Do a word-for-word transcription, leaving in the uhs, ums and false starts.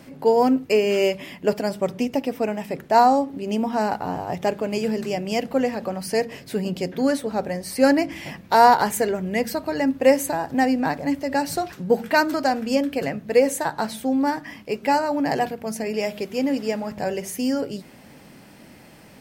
con eh, los transportistas que fueron afectados. Vinimos a, a estar con ellos el día miércoles, a conocer sus inquietudes, sus aprensiones, a hacer los nexos con la empresa Navimac en este caso, buscando también que la empresa asuma eh, cada una de las responsabilidades que tiene. Hoy día hemos establecido y